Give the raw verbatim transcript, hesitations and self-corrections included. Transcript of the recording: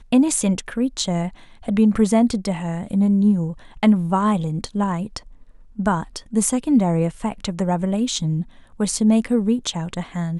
innocent creature had been presented to her in a new and violent light. But the secondary effect of the revelation was to make her reach out a hand